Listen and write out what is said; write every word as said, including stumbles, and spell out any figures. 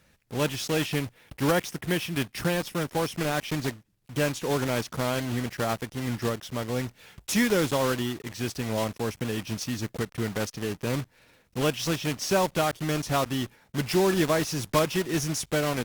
The legislation directs the Commission to transfer enforcement actions against organized crime, human trafficking, and drug smuggling to those already existing law enforcement agencies equipped to investigate them. The legislation itself documents how the majority of ICE's budget isn't spent on